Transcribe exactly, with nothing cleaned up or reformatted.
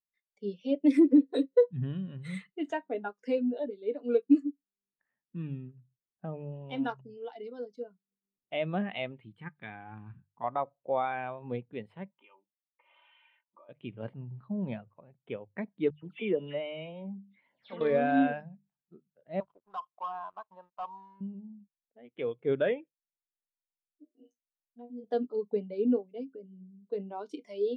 thì hết. Ừm hứm, ừm hứm. Thế chắc phải đọc thêm nữa để lấy động lực. Ừm, Em đọc, xong ừm, loại đấy bao giờ chưa? em á, em thì chắc là có đọc qua mấy quyển sách, kiểu, gọi là, kỷ luật không nhỉ? Gọi là, kiểu, cách kiếm tiền nè, xong rồi, à, À! ừm, em cũng đọc qua Đắc Nhân Tâm, đấy, kiểu kiểu đấy. Đắc Nhân Tâm, ừ, quyển đấy nổi đấy, quyển quyển đó chị thấy